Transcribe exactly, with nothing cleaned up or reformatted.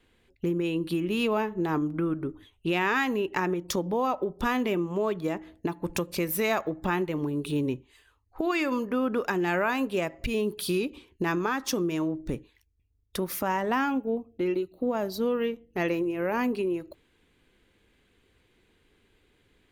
limeingiliwa na mdudu, yaani ametoboa upande mmoja na kutokezea upande mwingine. Huyu mdudu ana rangi ya pinki na macho meupe. Tufaa langu lilikuwa zuri na lenye rangi nyekundu.